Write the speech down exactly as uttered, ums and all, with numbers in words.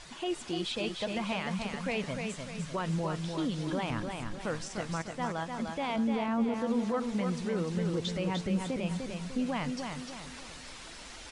Hasty shake of the hand to the cravens. One more keen glance, first at Marcella, and then down the little workman's room in which they had been sitting. He went.